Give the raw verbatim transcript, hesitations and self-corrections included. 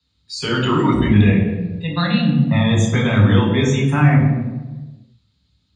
Sarah Drew with me today. Good morning. And it's been a real busy time.